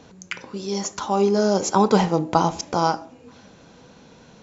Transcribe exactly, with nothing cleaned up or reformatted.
oh yes toilets I want to have a bathtub